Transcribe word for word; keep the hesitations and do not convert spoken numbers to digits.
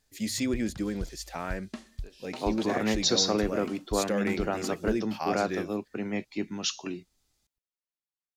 If you see what he was doing with his time, like he was actually going to like starting like really positive.